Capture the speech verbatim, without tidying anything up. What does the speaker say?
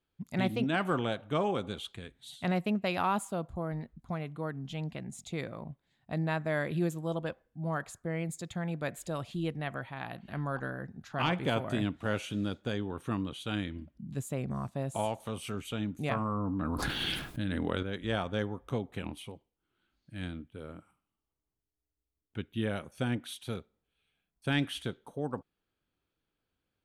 And he I think never let go of this case. And I think they also appointed Gordon Jenkins too. Another, he was a little bit more experienced attorney, but still he had never had a murder trial I before. got the impression that they were from the same... The same office. Office or same yeah. firm. Or, anyway, they, yeah, they were co-counsel. And, uh, but yeah, thanks to, thanks to court